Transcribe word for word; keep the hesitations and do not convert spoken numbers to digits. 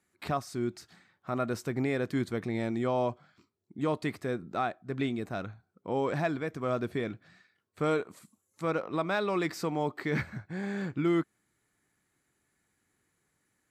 kass ut. Han hade stagnerat utvecklingen. Jag, jag tyckte, nej, det blir inget här. Och helvete vad jag hade fel. För, för LaMelo liksom och Luke